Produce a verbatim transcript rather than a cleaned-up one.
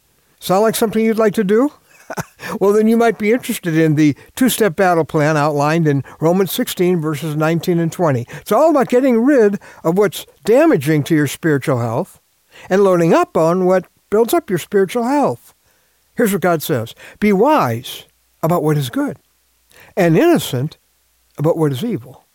Sound like something you'd like to do? Well, then you might be interested in the two-step battle plan outlined in Romans sixteen, verses nineteen and twenty. It's all about getting rid of what's damaging to your spiritual health and loading up on what builds up your spiritual health. Here's what God says. Be wise about what is good and innocent about what is evil.